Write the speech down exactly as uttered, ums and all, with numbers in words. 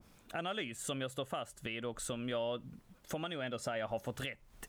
analys som jag står fast vid och som jag, får man nog ändå säga, har fått rätt